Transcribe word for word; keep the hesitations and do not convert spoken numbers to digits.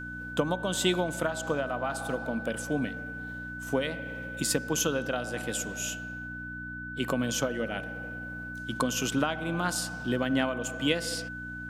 Tomó consigo un frasco de alabastro con perfume, fue y se puso detrás de Jesús, y comenzó a llorar, y con sus lágrimas le bañaba los pies